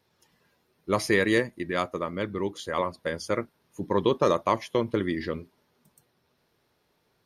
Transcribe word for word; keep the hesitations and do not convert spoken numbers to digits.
La serie, ideata da Mel Brooks e Alan Spencer, fu prodotta da Touchstone Television.